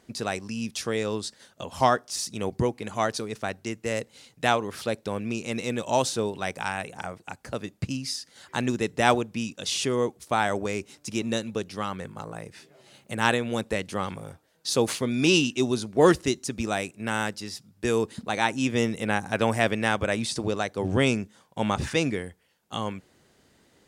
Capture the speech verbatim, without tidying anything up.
to like leave trails of hearts, you know, broken hearts. So if I did that, that would reflect on me. And and also like I, I I covet peace. I knew that that would be a surefire way to get nothing but drama in my life. And I didn't want that drama. So for me, it was worth it to be like, nah, just build. Like I even, and I, I don't have it now, but I used to wear like a ring on my finger. Um,